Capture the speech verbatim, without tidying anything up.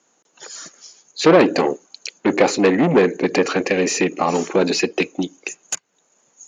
Cela étant, le personnel lui-même peut être intéressé par l'emploi de cette technique.